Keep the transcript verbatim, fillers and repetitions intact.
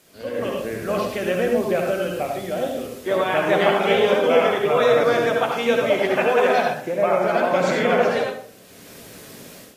Son los, los que debemos de hacerle pasillo a ellos. ¿Qué van a hacer pasillo? ¿Qué puede hacer pasillo? ¿Qué puede hacer pasillo?